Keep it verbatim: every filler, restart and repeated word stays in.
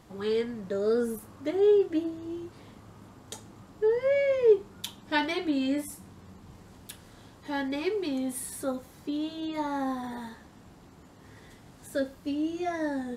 Windows baby. Her name is her name is Sophia. Sophia.